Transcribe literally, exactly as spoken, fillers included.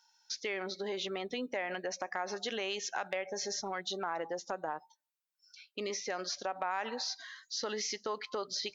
os termos do regimento interno desta Casa de Leis, aberta a sessão ordinária desta data. Iniciando os trabalhos, solicitou que todos ficassem